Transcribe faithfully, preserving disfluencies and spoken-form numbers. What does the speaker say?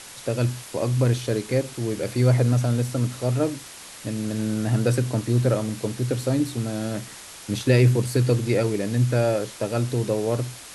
اشتغل في اكبر الشركات، ويبقى في واحد مثلا لسه متخرج من من هندسة كمبيوتر او من كمبيوتر ساينس، وما مش لاقي فرصتك دي قوي، لان انت اشتغلت ودورت